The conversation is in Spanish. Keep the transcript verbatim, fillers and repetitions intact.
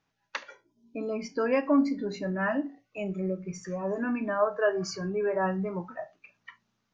En la historia constitucional, entre lo que se ha denominado tradición liberal democrática.